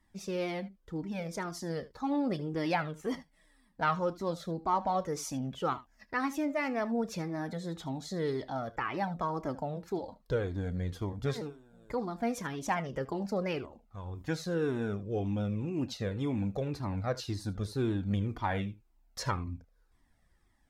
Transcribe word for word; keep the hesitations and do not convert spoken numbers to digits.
一些图片像是通灵的样子，然后做出包包的形状。那他现在呢，目前呢就是从事呃打样包的工作。对对，没错，就是跟我们分享一下你的工作内容。好，就是我们目前，因为我们工厂它其实不是名牌厂，